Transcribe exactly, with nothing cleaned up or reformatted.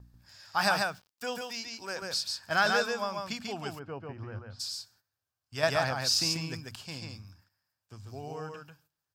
I have, I have filthy lips, lips, and I, and I live among people, people with filthy lips. Yet, Yet I have seen the King, the Lord